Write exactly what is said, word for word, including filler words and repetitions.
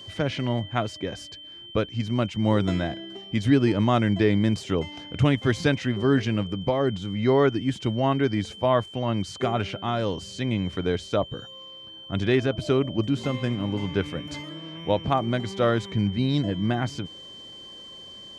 professional house guest, but he's much more than that. He's really a modern-day minstrel, a twenty-first century version of the bards of yore that used to wander these far-flung Scottish isles singing for their supper. On today's episode, we'll do something a little different. While pop megastars convene at massive...